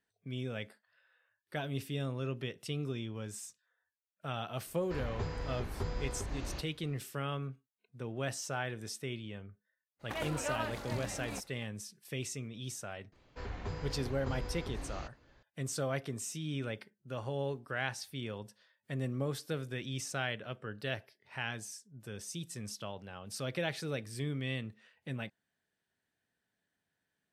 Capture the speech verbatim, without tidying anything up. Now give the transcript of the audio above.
me like got me feeling a little bit tingly was uh, a photo of it's it's taken from the west side of the stadium, like inside, like the west side stands facing the east side, which is where my tickets are. And so I can see like the whole grass field, and then most of the east side upper deck has the seats installed now. And so I could actually like zoom in and like